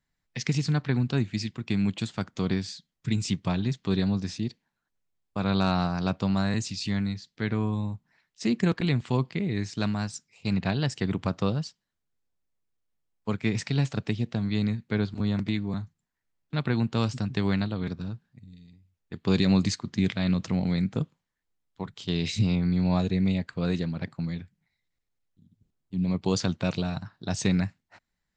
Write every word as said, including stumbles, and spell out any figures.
Es que sí es una pregunta difícil porque hay muchos factores principales, podríamos decir, para la, la toma de decisiones, pero sí, creo que el enfoque es la más general, las que agrupa a todas, porque es que la estrategia también es, pero es muy ambigua. Una pregunta bastante buena, la verdad. Eh, que podríamos discutirla en otro momento, porque eh, mi madre me acaba de llamar a comer y no me puedo saltar la, la cena.